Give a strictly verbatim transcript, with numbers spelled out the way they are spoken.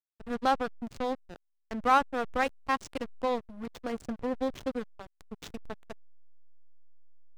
and her lover consoled her, and brought her a bright casket of gold in which lay some oval sugar plums, which she partook of.